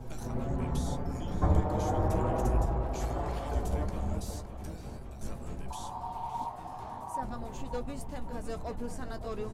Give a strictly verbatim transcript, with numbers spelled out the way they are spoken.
საფამულშვიდობის თემქაზე ყოფილ სანატორიუმ